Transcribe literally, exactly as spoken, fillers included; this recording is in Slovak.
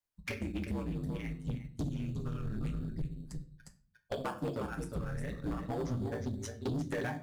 vytvorenie tým obatným nástroje má možnosť byť interaktívne